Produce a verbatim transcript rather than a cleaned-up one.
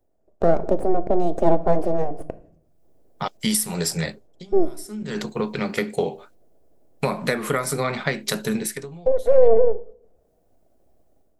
別の国行ける感じなんですか？あ、いい質問ですね。今住んでるところっていうのは結構、まあ、だいぶフランス側に入っちゃってるんですけども、